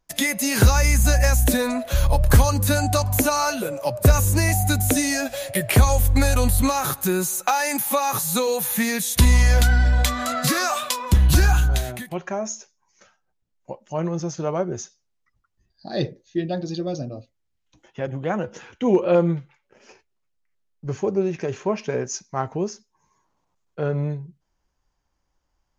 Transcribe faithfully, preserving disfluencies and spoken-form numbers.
Geht die Reise erst hin, ob Content, ob Zahlen, ob das nächste Ziel. Gekauft mit uns macht es einfach so viel Stil. Yeah, yeah. Podcast. Freuen uns, dass du dabei bist. Hi, vielen Dank, dass ich dabei sein darf. Ja, du gerne. Du, ähm, bevor du dich gleich vorstellst, Markus, ähm,